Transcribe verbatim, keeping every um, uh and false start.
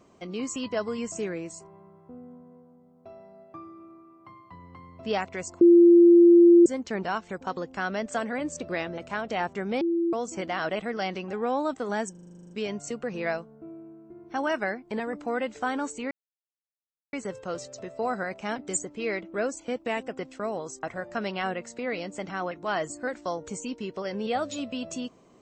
a new C W series. The actress turned off her public comments on her Instagram account after many trolls hit out at her landing the role of the lesbian superhero. However, in a reported final series of posts before her account disappeared, Rose hit back at the trolls about her coming out experience and how it was hurtful to see people in the L G B T